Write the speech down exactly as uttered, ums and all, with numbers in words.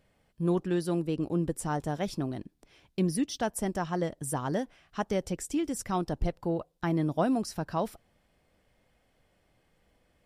Notlösung wegen unbezahlter Rechnungen. Im Südstadtcenter Halle Saale hat der Textildiscounter Pepco einen Räumungsverkauf